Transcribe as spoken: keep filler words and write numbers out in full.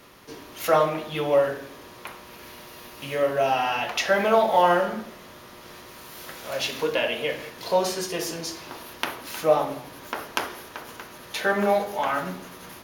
from your, your uh, terminal arm, I should put that in here, closest distance from terminal arm